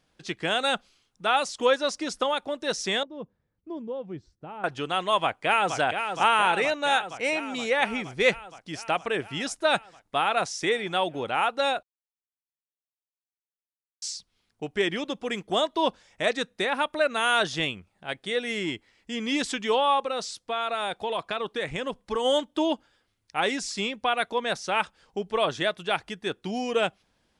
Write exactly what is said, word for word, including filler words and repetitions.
atleticana das coisas que estão acontecendo no novo estádio, na nova casa, casa a Arena casa, M R V, casa, que está prevista para ser inaugurada. O período, por enquanto, é de terraplenagem, aquele início de obras para colocar o terreno pronto, aí sim para começar o projeto de arquitetura.